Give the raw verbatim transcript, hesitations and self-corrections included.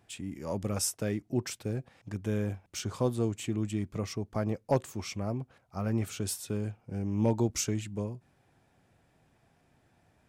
ci obraz tej uczty, gdy przychodzą ci ludzie i proszą: Panie, otwórz nam, ale nie wszyscy mogą przyjść, bo